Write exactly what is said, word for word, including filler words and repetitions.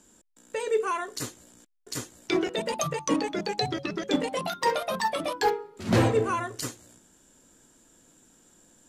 Baby powder. Baby powder.